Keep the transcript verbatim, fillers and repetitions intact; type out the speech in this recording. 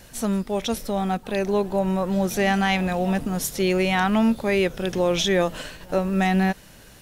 Sam počastvovana predlogom Muzeja naivne umetnosti Ilijanum koji je predložio mene.